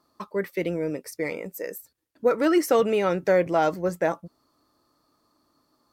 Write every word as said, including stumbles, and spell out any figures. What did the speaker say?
awkward fitting room experiences. What really sold me on Third Love was the